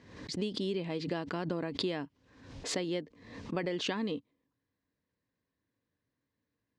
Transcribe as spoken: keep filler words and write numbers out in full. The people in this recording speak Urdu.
نزدیکی رہائش گاہ کا دورہ کیا۔ سید وڈل شاہ نے